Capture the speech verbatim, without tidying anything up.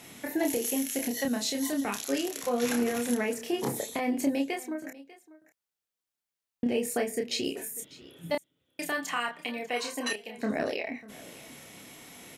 Some bacon to cook the mushrooms and broccoli, boil the noodles and rice cakes, and to make this more, make this more a slice of cheese. Then cheese on top and your veggies and bacon from earlier.